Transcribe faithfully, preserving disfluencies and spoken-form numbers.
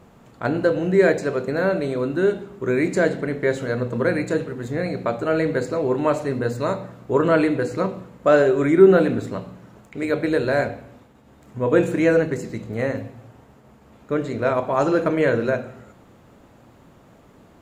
அந்த முந்தைய ஆட்சியில் பார்த்தீங்கன்னா நீங்கள் வந்து ஒரு ரீசார்ஜ் பண்ணி பேசணும், இரநூத்தம்பது ரூபாய் ரீசார்ஜ் பண்ணி பேசிங்கன்னா நீங்கள் பத்து நாள்லையும் பேசலாம், ஒரு மாதத்துலையும் பேசலாம், ஒரு நாள்லையும் பேசலாம், ப ஒரு இருபது நாள்லையும் பேசலாம். இன்றைக்கி அப்படி இல்லைல்ல, மொபைல் ஃப்ரீயாக தானே பேசிகிட்டு இருக்கீங்க, கவனிச்சிங்களா? அப்போ அதில் கம்மியாகுதுல்ல.